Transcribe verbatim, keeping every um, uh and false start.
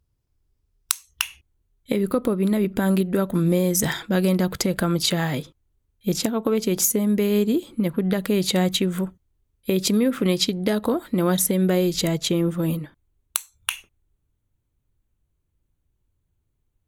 Ebikopo bina bipangiddwa ku mmeeza bagenda kuteeka mu caayi. Ekyakakobe kye kisembeeri ne kuddako ekya kivu. Ekimyufu ne kiddako ne wasembayo ekya kyenvu eno.